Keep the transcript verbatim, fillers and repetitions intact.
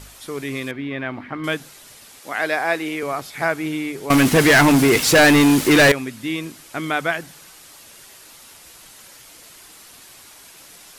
رسوله نبينا محمد وعلى آله وأصحابه ومن تبعهم بإحسان إلى يوم الدين. أما بعد،